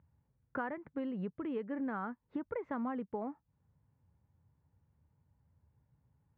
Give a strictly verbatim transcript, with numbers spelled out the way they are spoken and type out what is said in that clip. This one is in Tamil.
கரண்ட் பில் இப்படி எகிர்னா எப்படி சமாளிப்போம்?